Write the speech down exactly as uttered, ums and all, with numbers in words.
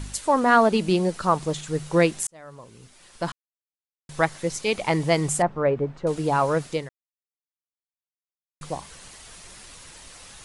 Its formality being accomplished with great ceremony, the husband breakfasted and then separated till the hour of dinner. Clock.